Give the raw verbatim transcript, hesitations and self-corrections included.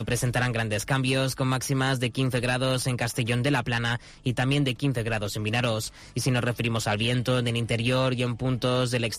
presentarán grandes cambios, con máximas de quince grados en Castellón de la Plana y también de quince grados en Vinaroz. Y si nos referimos al viento, en el interior y en puntos del exterior